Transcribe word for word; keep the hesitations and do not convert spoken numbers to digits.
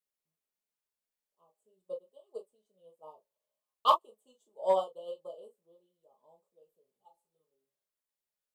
I teach. But the thing with teaching is like, I can teach you all day, but it's really your own creativity. Absolutely.